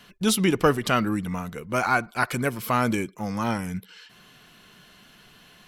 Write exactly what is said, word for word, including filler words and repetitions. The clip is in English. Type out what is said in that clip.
this would be the perfect time to read the manga, but I, I could never find it online.